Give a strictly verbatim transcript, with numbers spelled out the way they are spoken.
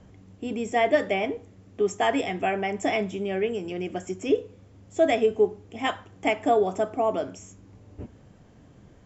He decided then to study environmental engineering in university so that he could help tackle water problems.